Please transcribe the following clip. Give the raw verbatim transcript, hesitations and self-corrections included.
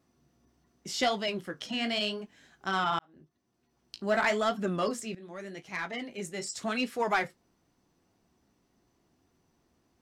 shelving for canning. Um, what I love the most, even more than the cabin, is this twenty-four by